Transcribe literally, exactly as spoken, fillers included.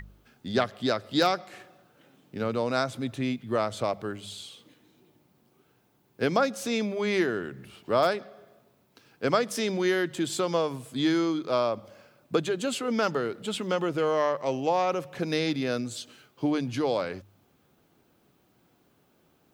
Yuck, yuck, yuck. You know, don't ask me to eat grasshoppers. It might seem weird, right? It might seem weird to some of you, uh, but j- just remember, just remember there are a lot of Canadians who enjoy